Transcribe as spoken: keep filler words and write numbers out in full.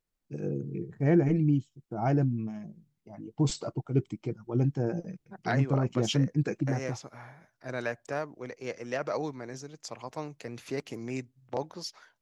آه، خيال علمي في عالم آه، يعني بوست ابوكاليبتيك كده، ولا انت ولا انت ايوه رايك ايه؟ بس عشان انت اكيد هي لعبتها. ص- انا لعبتها، وال- هي اللعبه اول ما نزلت صراحه كان فيها كميه بوجز